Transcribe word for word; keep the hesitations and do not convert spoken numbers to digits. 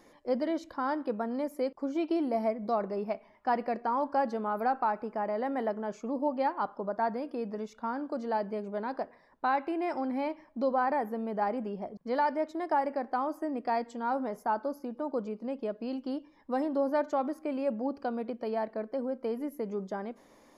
इदरीश खान के बनने से खुशी की लहर दौड़ गई है। कार्यकर्ताओं का जमावड़ा पार्टी कार्यालय में लगना शुरू हो गया। आपको बता दें कि इदरीश खान को जिलाध्यक्ष बनाकर पार्टी ने उन्हें दोबारा जिम्मेदारी दी है। जिलाध्यक्ष ने कार्यकर्ताओं से निकाय चुनाव में सातों सीटों को जीतने की अपील की। वहीं दो हज़ार चौबीस के लिए बूथ कमेटी तैयार करते हुए तेजी से जुट जाने